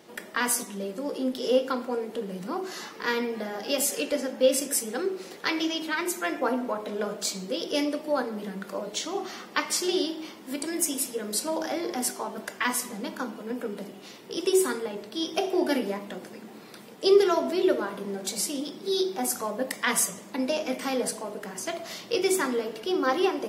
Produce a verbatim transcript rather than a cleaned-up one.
Acid లేదు, ఇంక ఏ component లేదు. And yes it is a basic serum. And ఇది ట్రాన్స్పరెంట్ వైట్ బాటిల్లో వచ్చింది. ఎందుకు అని మీరు అనుకోవచ్చు. యాక్చువల్లీ విటమిన్ సి సీరమ్స్ లో ఎల్ అస్కార్బిక్ యాసిడ్ అనే కంపోనెంట్ ఉంటుంది. ఇది సన్లైట్ కి ఎక్కువగా రియాక్ట్ అవుతుంది. ఇందులో వీళ్ళు వాడింది వచ్చేసి ఈ అస్కార్బిక్ యాసిడ్ అంటే ఎథైల్ అస్కార్బిక్ యాసిడ్. ఇది సన్లైట్ కి మరీ అంత